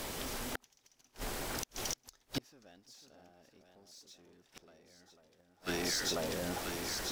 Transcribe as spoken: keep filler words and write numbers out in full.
If event uh, equals to player, player, player, player,